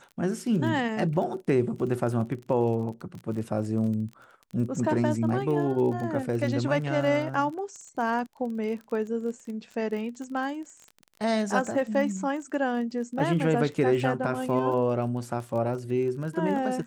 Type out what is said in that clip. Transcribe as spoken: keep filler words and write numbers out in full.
Mas assim, é É, bom ter pra poder fazer uma pipoca, pra poder fazer um, um, os um cafés da trenzinho mais manhã, bobo, um né? Porque a cafezinho da gente vai querer manhã. almoçar, comer coisas assim diferentes, mas É, as exatamente. refeições grandes, A né? gente Mas vai, vai acho que querer café da jantar manhã, fora, almoçar fora às vezes, mas também não vai é. ser